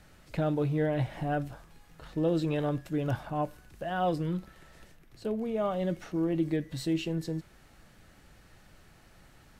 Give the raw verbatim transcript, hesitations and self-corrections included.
combo here I have closing in on three and a half thousand. So we are in a pretty good position since